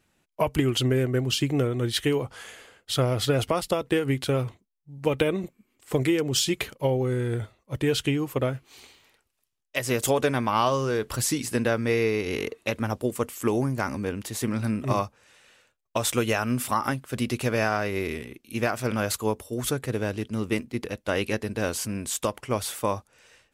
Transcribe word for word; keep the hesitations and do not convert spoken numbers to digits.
oplevelse med, med musikken, når, når de skriver. Så, så lad os bare starte der, Victor. Hvordan fungerer musik og, øh, og det at skrive for dig? Altså, jeg tror, den er meget øh, præcis, den der med, at man har brug for et flow en gang imellem, til simpelthen mm. at, at slå hjernen fra, ikke? Fordi det kan være, øh, i hvert fald når jeg skriver prosa, kan det være lidt nødvendigt, at der ikke er den der sådan stopklods for,